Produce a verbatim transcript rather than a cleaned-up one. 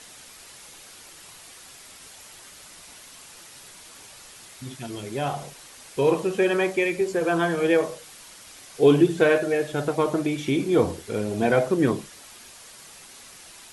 İnşallah. Ya doğrusunu söylemek gerekirse ben hani öyle o lüks hayatı veya şatafatın bir şeyim yok. E, merakım yok.